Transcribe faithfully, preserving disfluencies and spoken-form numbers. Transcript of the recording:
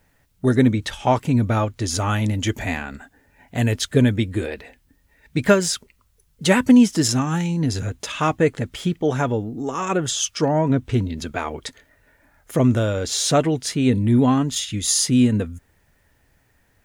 we're going to be talking about design in Japan, and it's going to be good. Because Japanese design is a topic that people have a lot of strong opinions about. From the subtlety and nuance you see in the